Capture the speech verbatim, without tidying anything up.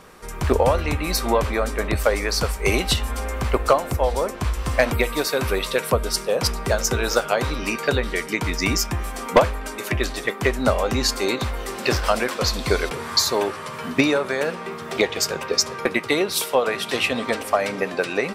to all ladies who are beyond twenty-five years of age to come forward and get yourself registered for this test. Cancer is a highly lethal and deadly disease, but if it is detected in the early stage, it is one hundred percent curable. So be aware, get yourself tested. The details for registration you can find in the link.